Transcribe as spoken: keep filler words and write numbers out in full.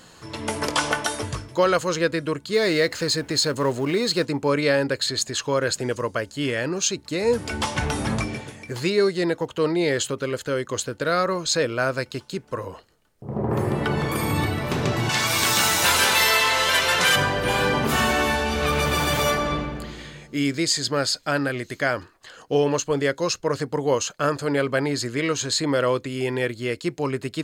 Κόλαφος για την Τουρκία, η έκθεση της Ευρωβουλής για την πορεία ένταξης της χώρας στην Ευρωπαϊκή Ένωση και δύο γυναικοκτονίες το τελευταίο εικοσιτετράωρο σε Ελλάδα και Κύπρο. Οι ειδήσεις μας αναλυτικά. Ο Ομοσπονδιακός Πρωθυπουργός Άνθονι Αλμπανίζη δήλωσε σήμερα ότι η ενεργειακή πολιτική